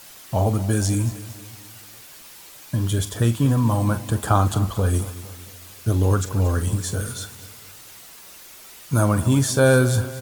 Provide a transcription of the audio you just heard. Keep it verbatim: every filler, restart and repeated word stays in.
all the busy, and just taking a moment to contemplate the Lord's glory, he says. Now when he says